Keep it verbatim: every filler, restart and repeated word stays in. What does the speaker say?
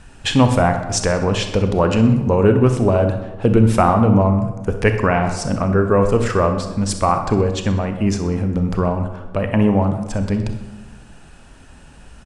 Additional fact established that a bludgeon loaded with lead had been found among the thick grass and undergrowth of shrubs in a spot to which it might easily have been thrown by anyone attempting to